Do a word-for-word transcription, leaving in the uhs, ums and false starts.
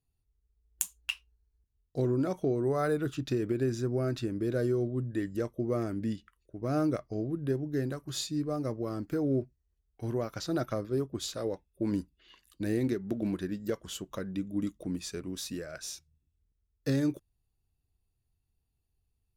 Olunaku olwaleero kiteeberezebwa nti embeera y'obudde ejja kuba mbi kubanga obudde bugenda kusiiba nga bwa mpewo olwo akasana kaveeyo ku ssaawa kkumi naye ng'ebbugumu terijja kusukka diguli kkumi Celsius. Enku